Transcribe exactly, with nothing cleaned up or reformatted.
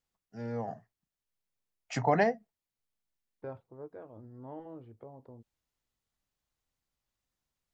Euh, Tu connais? Dark Vader? Non, j'ai pas entendu.